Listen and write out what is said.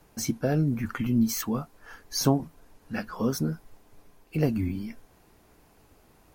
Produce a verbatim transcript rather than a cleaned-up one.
Les villes principales du Clunisois sont La Grosne et La Guye.